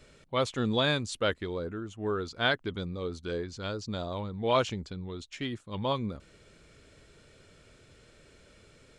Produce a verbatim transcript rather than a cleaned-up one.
Western land speculators were as active in those days as now, and Washington was chief among them.